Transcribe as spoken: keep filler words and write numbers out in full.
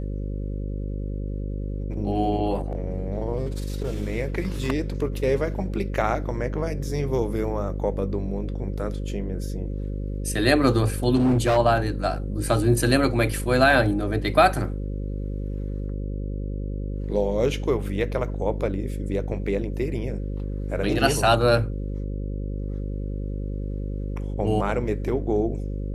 Nossa, nem acredito, porque aí vai complicar. Como é que vai desenvolver uma Copa do Mundo com tanto time assim? Você lembra do futebol do Mundial lá, de- lá dos Estados Unidos? Você lembra como é que foi lá em noventa e quatro? Lógico, eu vi aquela Copa ali, vi acompanhei ela inteirinha. Era Foi menino. engraçado, né? O, Romário meteu o gol.